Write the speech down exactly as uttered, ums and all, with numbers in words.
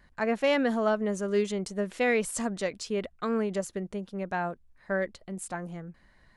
Agafea Mihailovna's allusion to the very subject he had only just been thinking about hurt and stung him.